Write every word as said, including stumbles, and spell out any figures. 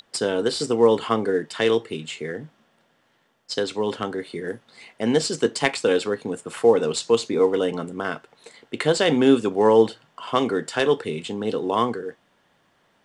uh, this is the World Hunger title page here. It says World Hunger here. And this is the text that I was working with before that was supposed to be overlaying on the map. Because I moved the World Hunger title page and made it longer,